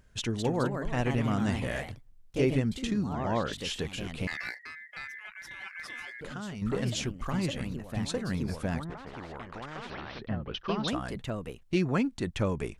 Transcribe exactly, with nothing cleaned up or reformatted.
Mister Lord, Lord patted him on the head, gave him two large sticks of candy. Kind and surprising, considering the fact that he wore glasses and was cross-eyed. He winked at Toby. He winked at Toby.